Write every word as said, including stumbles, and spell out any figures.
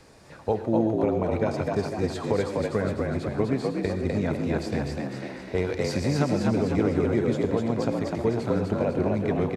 όπου πραγματικά σε αυτές τις χώρες της πρώην Ανατολικής Ευρώπης ενδεικνύει αυτή η ασθένεια. Ε, συζήτησα μαζί με τον κύριο Γεωργίου επίσης το πρόβλημα της ανθεκτικότητας, θα το παρατηρούμε και το